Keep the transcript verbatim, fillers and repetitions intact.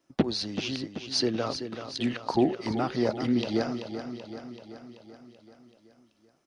Posé Gisela Dulco et Maria Emilia.